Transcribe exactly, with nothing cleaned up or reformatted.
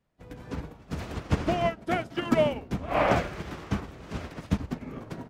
Form test judo!